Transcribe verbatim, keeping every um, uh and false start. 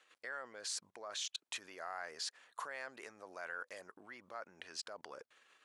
Aramis blushed to the eyes, crammed in the letter, and rebuttoned his doublet.